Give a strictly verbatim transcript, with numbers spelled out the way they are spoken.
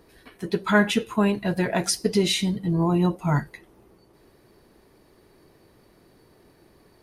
the departure point of their expedition in Royal Park.